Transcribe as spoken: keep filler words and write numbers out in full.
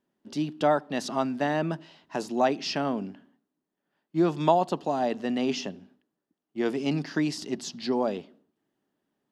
Deep darkness, on them has light shone. You have multiplied the nation. You have increased its joy.